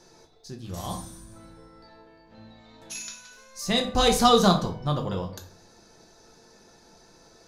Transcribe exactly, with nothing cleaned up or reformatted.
次は先輩サウザント。なんだこれは。